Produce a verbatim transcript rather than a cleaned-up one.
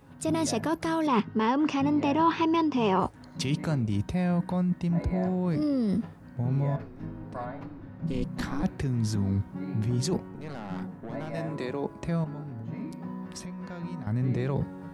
cho nên sẽ có câu là 마음 가는 대로 하면 돼요. Chỉ cần đi theo con tim thôi. Ừ. 뭐뭐 cái khá thường dùng ví dụ như là 원하는 대로 태워 먹는 생각이 나는 대로